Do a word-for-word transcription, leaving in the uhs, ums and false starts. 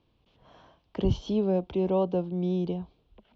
красивая природа в мире